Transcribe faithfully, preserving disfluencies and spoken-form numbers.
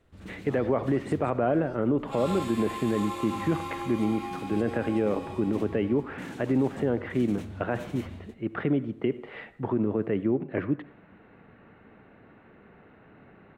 Et d'avoir blessé par balle un autre homme de nationalité turque. Le ministre de l'Intérieur, Bruno Retailleau, a dénoncé un crime raciste et prémédité. Bruno Retailleau ajoute